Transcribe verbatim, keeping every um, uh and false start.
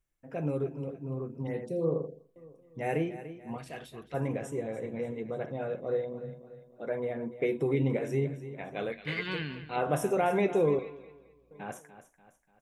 Kan nurut nurut- nurutnya itu nyari emas Syarif Sultan nih nggak sih ya, yang, yang ibaratnya orang yang orang yang pay to win nih nggak sih? Ya, kalau kayak gitu, Mm-mm. ah, pasti tuh rame tuh. Nah,